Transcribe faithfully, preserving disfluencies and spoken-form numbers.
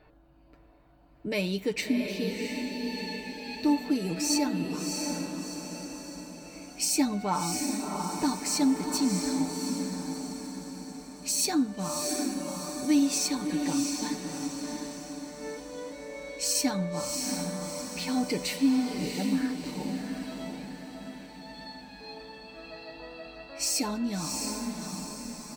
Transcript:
每一个春天都会有向往，向往稻香的尽头，向往微笑的港湾，向往飘着春雨的码头。小鸟